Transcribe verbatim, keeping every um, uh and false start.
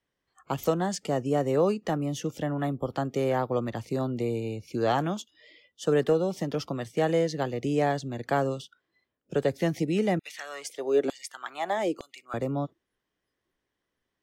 a zonas que a día de hoy también sufren una importante aglomeración de ciudadanos, sobre todo centros comerciales, galerías, mercados. Protección Civil ha empezado a distribuirlas esta mañana y continuaremos